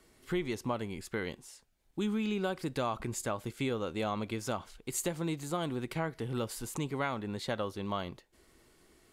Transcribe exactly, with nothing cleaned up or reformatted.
Previous modding experience. We really like the dark and stealthy feel that the armour gives off. It's definitely designed with a character who loves to sneak around in the shadows in mind.